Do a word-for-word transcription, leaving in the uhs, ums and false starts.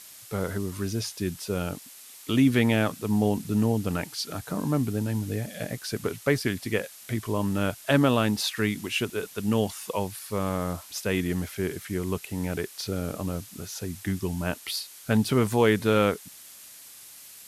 uh, who have resisted uh, leaving out the more the northern exit. I can't remember the name of the exit, but basically to get people on uh, Emmeline Street, which is at the north of uh, Stadium, if, if you're looking at it uh, on a, let's say, Google Maps, and to avoid uh,